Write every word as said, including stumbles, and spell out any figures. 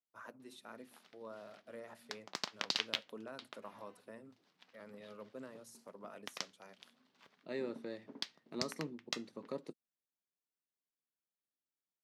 محدش عارف هو رايح فين لو كده، كلها اقتراحات فاهم. يعني ربنا ييسر بقى، لسه مش عارف. ايوه فاهم. انا اصلا كنت فكرت